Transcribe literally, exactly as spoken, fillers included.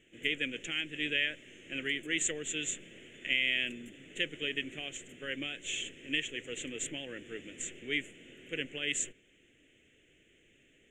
gave them the time to do that and the re resources, and typically it didn't cost very much initially for some of the smaller improvements. We've put in place